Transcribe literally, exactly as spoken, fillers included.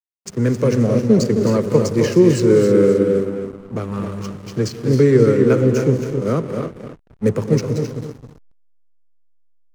c'est même pas je me rends compte, c'est que dans la force des choses, euh, bah, je laisse tomber euh, l'aventure, voilà. Mais par contre je continue.